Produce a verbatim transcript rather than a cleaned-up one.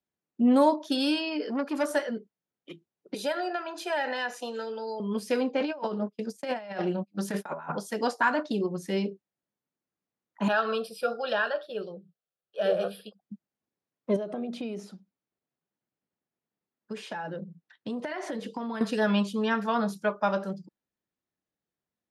no que no que você genuinamente é, né, assim, no no no seu interior, no que você é ali, no que você falar, você gostar daquilo, você realmente se orgulhar daquilo. É é Exato. difícil, Exatamente isso. puxado. É interessante como antigamente minha avó não se preocupava tanto